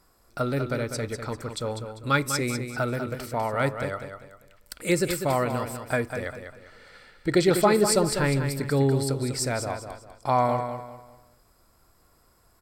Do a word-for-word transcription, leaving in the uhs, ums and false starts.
a little bit outside your comfort zone might seem a little bit far out there. Is it far enough out there? Because you'll find that sometimes the goals that we set up are